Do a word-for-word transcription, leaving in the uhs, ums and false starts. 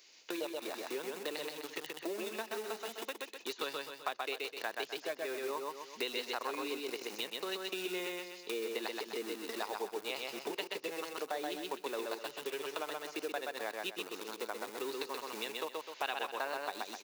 Estoy de ampliación de las instituciones públicas de educación superior, y eso es parte estratégica, creo yo, del desarrollo y el crecimiento de Chile, eh, de, la, de, de, de las oportunidades futuras que tiene nuestro país, porque la educación superior no solamente sirve para entregar títulos, sino que también produce conocimiento para aportar al país.